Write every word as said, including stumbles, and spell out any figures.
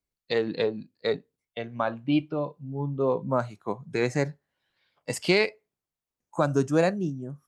El, el, el, el maldito mundo mágico. Debe ser. Es que cuando yo era niño,